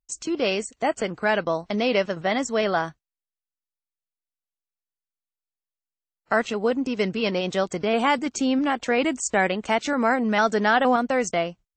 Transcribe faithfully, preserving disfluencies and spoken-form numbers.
Two days, that's incredible. A native of Venezuela. Archer wouldn't even be an Angel today had the team not traded starting catcher Martin Maldonado on Thursday.